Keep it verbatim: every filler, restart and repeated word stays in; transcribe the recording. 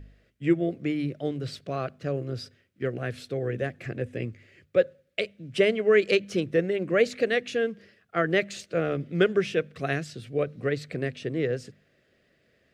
You won't be on the spot telling us your life story, that kind of thing. But January eighteenth, and then Grace Connection, our next uh, membership class is what Grace Connection is.